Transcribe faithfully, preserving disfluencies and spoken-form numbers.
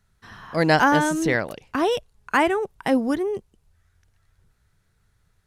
Or not um, necessarily? I I don't, I wouldn't,